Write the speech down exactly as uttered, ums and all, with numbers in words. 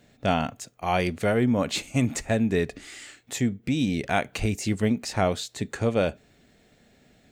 that I very much intended to be at Katie Rink's house to cover.